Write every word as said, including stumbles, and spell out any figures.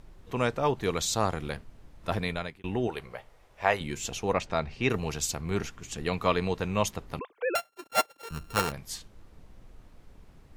Tuneet autiolle saarelle, tai niin ainakin luulimme, häijyssä, suorastaan hirmuisessa myrskyssä, jonka oli muuten nostattanut Torrents.